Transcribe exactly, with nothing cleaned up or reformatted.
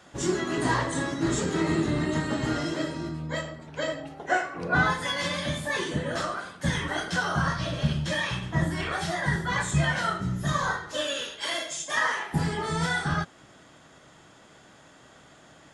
Malzemeleri sayıyorum. Tırmık kova elektrik. Hazır mısınız? Başlıyorum. Son, iki, üç, dört.